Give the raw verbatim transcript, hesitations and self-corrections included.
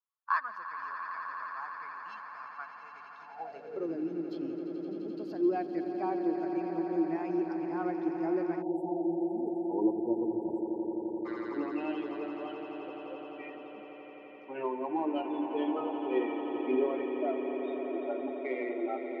a nuestro querido Ricardo Barbal, periodista, parte del equipo de Pro Da Vinci. Un gusto saludarte, Ricardo, también en nombre de Unai Amenábar, quien te habla en Hola, Hola, Unai, hola, Juan. Bueno, vamos a hablar de un tema de estilo de Estado. Sabemos que la